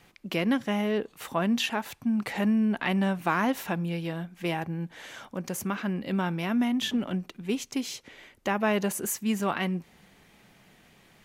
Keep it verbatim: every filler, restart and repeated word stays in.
generell Freundschaften können eine Wahlfamilie werden. Und das machen immer mehr Menschen. Und wichtig dabei, das ist wie so ein